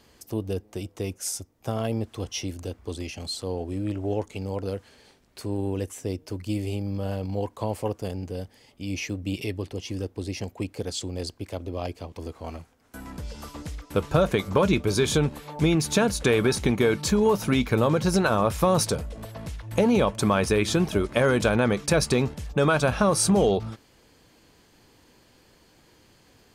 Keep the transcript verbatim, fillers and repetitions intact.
So that it takes time to achieve that position. So we will work in order to, let's say, to give him uh, more comfort, and uh, he should be able to achieve that position quicker as soon as pick up the bike out of the corner. The perfect body position means Chad Davis can go two or three kilometers an hour faster. Any optimization through aerodynamic testing, no matter how small,